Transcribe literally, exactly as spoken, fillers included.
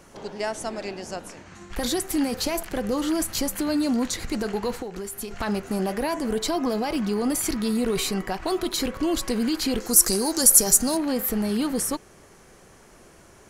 Для самореализации. Торжественная часть продолжилась чествованием лучших педагогов области. Памятные награды вручал глава региона Сергей Ерощенко. Он подчеркнул, что величие Иркутской области основывается на ее высоком